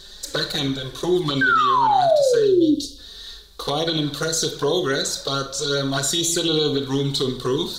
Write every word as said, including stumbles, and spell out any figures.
backend improvement video, and I have to say we quite an impressive progress, but um, I see still a little bit room to improve.